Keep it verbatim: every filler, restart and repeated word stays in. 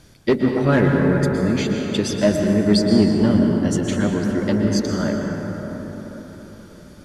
It required no explanation, just as the universe needed none as it travels through endless time.